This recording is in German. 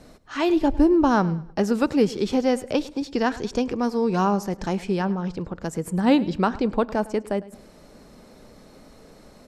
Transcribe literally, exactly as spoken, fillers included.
Heiliger Bimbam. Also wirklich, ich hätte es echt nicht gedacht. Ich denke immer so, ja, seit drei, vier Jahren mache ich den Podcast jetzt. Nein, ich mache den Podcast jetzt seit